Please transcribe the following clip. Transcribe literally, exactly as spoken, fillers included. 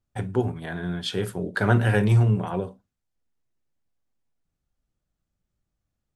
بحبهم يعني، انا شايفه، وكمان اغانيهم على.